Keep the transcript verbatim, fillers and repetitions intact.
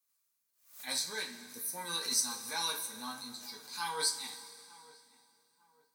As written, the formula is not valid for non-integer powers n.